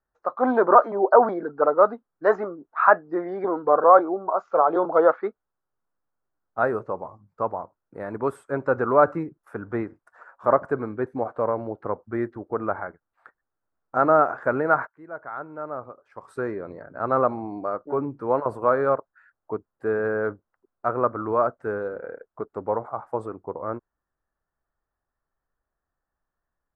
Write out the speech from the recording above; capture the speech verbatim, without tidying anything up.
مستقل برأيه قوي للدرجة دي؟ لازم حد يجي من براه يقوم مأثر عليه ومغير فيه؟ ايوه طبعا طبعا. يعني بص، انت دلوقتي في البيت، خرجت من بيت محترم وتربيت وكل حاجه. انا خليني احكي لك عن انا شخصيا. يعني انا لما مم. كنت وانا صغير كنت آه، اغلب الوقت آه، كنت بروح احفظ القرآن.